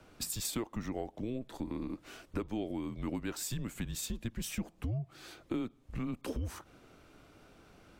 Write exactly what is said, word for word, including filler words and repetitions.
investisseurs que je rencontre, euh, d'abord euh, me remercient, me félicitent, et puis surtout euh, trouvent